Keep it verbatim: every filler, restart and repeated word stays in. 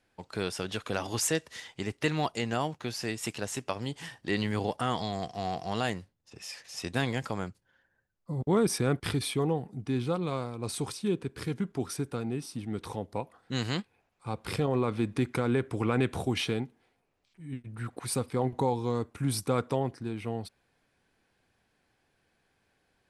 Donc euh, ça veut dire que la recette, elle est tellement énorme que c'est c'est classé parmi les numéros un en, en, en line. C'est c'est- c'est dingue hein, quand même. Ouais, c'est impressionnant. Déjà, la, la sortie était prévue pour cette année, si je me trompe pas. Mhm. Après, on l'avait décalé pour l'année prochaine. Et du coup, ça fait encore euh, plus d'attente. Les gens